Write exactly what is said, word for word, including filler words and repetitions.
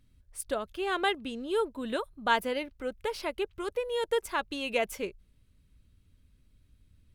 স্টকে আমার বিনিয়োগগুলো বাজারের প্রত্যাশাকে প্রতিনিয়ত ছাপিয়ে গেছে।